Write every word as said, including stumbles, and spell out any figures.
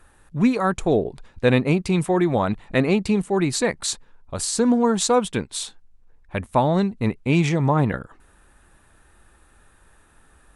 We are told that in eighteen forty-one and eighteen forty-six, a similar substance had fallen in Asia Minor.